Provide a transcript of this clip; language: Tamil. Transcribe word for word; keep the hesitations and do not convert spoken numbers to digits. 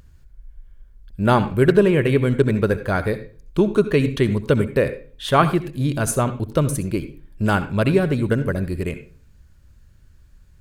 நாம் விடுதலை அடைய வேண்டும் என்பதற்காக தூக்குக் கயிற்றை முத்தமிட்ட ஷாஹித் இ அசாம் உத்தம் சிங்கை நான் மரியாதையுடன் வணங்குகிறேன்.